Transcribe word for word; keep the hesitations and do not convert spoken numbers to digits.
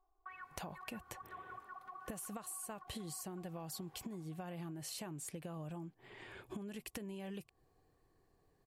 taket. Dess vassa pysande var som knivar i hennes känsliga öron. Hon ryckte ner lyck-